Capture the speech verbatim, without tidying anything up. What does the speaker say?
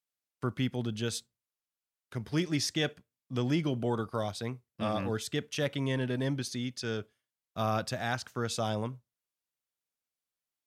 for people to just completely skip the legal border crossing uh, mm-hmm. or skip checking in at an embassy to uh, to ask for asylum.